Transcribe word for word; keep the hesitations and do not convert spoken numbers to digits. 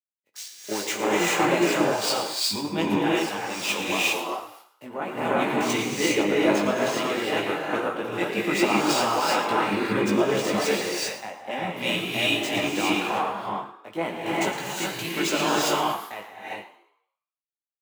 or try to show movement and something show up. And right now, you can see big on the best Mother's Day ever, with up to fifty percent off during the Mother's Day sales at M V A T dot com. Again, it's up to fifty percent off.